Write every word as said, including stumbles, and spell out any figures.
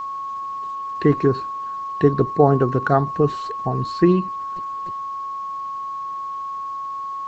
Take your take the point of the compass on C.